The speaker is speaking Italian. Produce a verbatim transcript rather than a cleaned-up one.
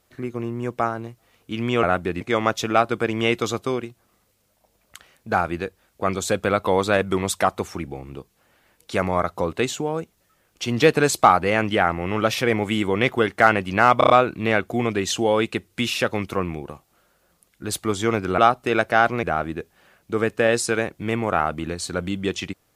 con il mio pane, il mio rabbia di che ho macellato per i miei tosatori? Davide, quando seppe la cosa, ebbe uno scatto furibondo. Chiamò a raccolta i suoi: cingete le spade e andiamo, non lasceremo vivo né quel cane di Nabal né alcuno dei suoi che piscia contro il muro. L'esplosione del latte e la carne di Davide dovette essere memorabile, se la Bibbia ci ricorda.